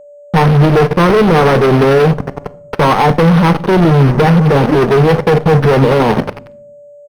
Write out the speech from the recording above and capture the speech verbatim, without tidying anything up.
تحویل سال نود و نه ساعت هفت و نوزده دقیقه صبح جمعه است.